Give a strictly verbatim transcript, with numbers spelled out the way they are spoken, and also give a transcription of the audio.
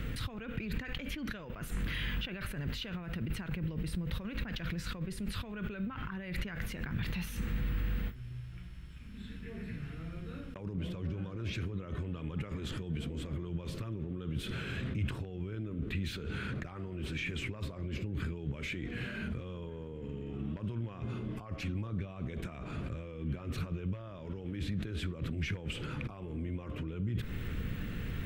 ცხოვრებ პირთა კეთილდღეობას. შეგახსენებთ, შეღავათებით სარგებლობის მოთხოვნით მაჭახლის ხეობის მცხოვრებლებმა არაერთი აქცია გამართეს. აურობის თავმჯდომარეს შეხვედრა ჰქონდა მაჭახლის ხეობის მოსახლეობასთან, რომლებიც ითხოვენ მთის კანონის შესვლას აღნიშნულ ხეობაში. მადონმა არჩილმა გააკეთა განცხადება, რომ ის ინტენსიურად მუშაობს ამ მიმართულებით.